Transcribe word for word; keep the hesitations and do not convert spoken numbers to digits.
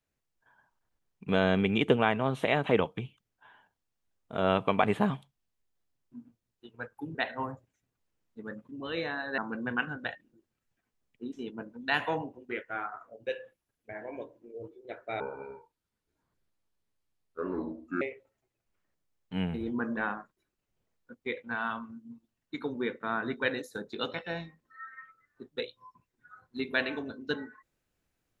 mà mình nghĩ tương lai nó sẽ thay đổi. Ờ, còn bạn thì sao? Thì mình cũng vậy thôi, thì mình cũng mới à, là mình may mắn hơn bạn tí, thì mình cũng đã có một công việc à, ổn định và có một nguồn thu nhập à, Ừ. thì mình à, thực hiện à, cái công việc à, liên quan đến sửa chữa các cái thiết bị liên quan đến công nghệ thông tin.